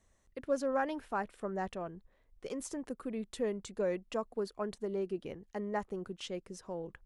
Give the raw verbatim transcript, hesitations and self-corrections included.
It was a running fight from that on. The instant the kudu turned to go, Jock was onto the leg again, and nothing could shake his hold.